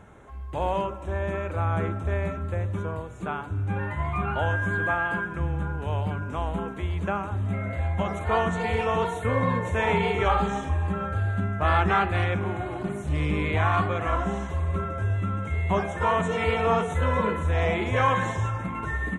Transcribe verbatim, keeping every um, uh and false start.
Otterajte co san, osvanu o novi dan. Odskočilo sunce i još, pa na nebu sija broš. Odskočilo sunce i još,